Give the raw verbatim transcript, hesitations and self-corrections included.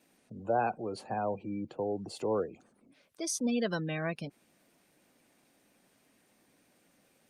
That was how he told the story. This Native American